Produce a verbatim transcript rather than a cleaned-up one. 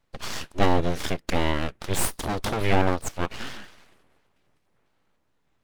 Non, des trucs euh, plus trop, trop violents, tu vois.